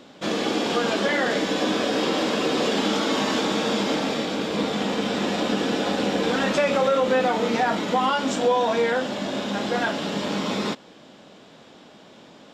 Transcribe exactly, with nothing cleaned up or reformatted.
for the bearing. I'm going to take a little bit of, we have Bond's wool here. I'm going to